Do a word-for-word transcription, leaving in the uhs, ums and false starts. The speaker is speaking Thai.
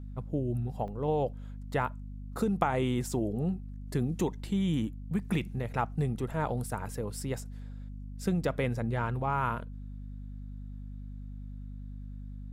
อุณหภูมิของโลกจะขึ้นไปสูงถึงจุดที่วิกฤตนะครับ หนึ่งจุดห้า องศาเซลเซียสซึ่งจะเป็นสัญญาณว่า